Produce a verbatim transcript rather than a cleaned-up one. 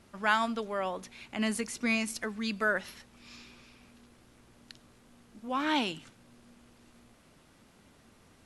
around the world and has experienced a rebirth. Why?